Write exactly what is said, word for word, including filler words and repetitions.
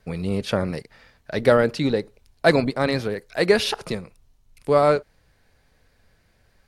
when nature and like I guarantee you like I gonna be honest, like I get shot, you know. Well